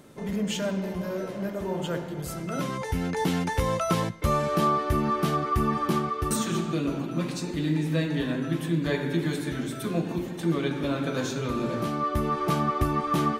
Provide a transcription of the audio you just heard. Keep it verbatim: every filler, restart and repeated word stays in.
Bilim şenliğinde neler olacak gibisinden. Çocuklarını okutmak için elimizden gelen bütün gayreti gösteriyoruz. Tüm okul, tüm öğretmen arkadaşlar olarak.